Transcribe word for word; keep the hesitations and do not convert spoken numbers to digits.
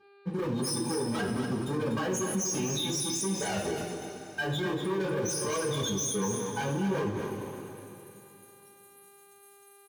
Compromisso com uma agricultura mais eficiente e sustentável. A diretora da Escola de Gestão, Aline Almeida.